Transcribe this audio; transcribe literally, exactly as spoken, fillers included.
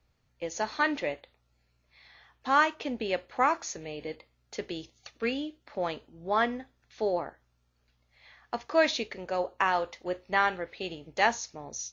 is one hundred. Pi can be approximated to be three point one four. Of course, you can go out with non-repeating decimals,